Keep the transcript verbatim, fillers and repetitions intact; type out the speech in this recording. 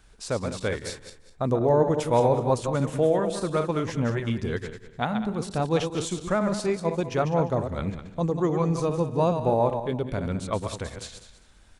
seven states, and the war which followed was to enforce the Revolutionary Edict and to establish the supremacy of the general government on the ruins of the blood-bought independence of the states.